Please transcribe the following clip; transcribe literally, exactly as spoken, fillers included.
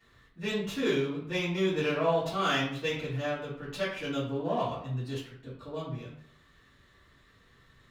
Then, too, they knew that at all times they could have the protection of the law in the District of Columbia.